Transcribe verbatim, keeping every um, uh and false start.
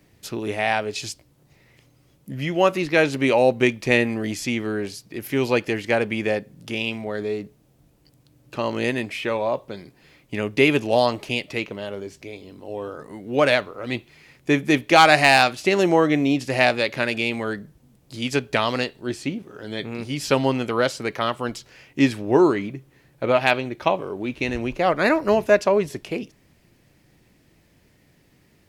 absolutely have. It's just, if you want these guys to be all Big Ten receivers, it feels like there's got to be that game where they come in and show up and, you know, David Long can't take them out of this game or whatever. I mean, they've, they've got to have, Stanley Morgan needs to have that kind of game where he's a dominant receiver and that mm-hmm. he's someone that the rest of the conference is worried about having to cover week in and week out. And I don't know if that's always the case.